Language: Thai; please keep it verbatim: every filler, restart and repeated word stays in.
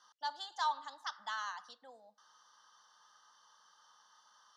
แล้วพี่จองทั้งสัปดาห์คิดดู